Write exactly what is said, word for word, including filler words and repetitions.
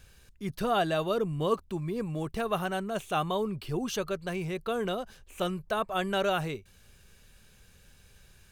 इथं आल्यावर मग तुम्ही मोठ्या वाहनांना सामावून घेऊ शकत नाही हे कळणं संताप आणणारं आहे.